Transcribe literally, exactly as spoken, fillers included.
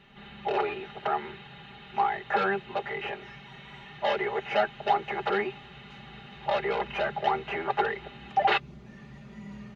away from my current location. Audio check one two three. Audio check one two three.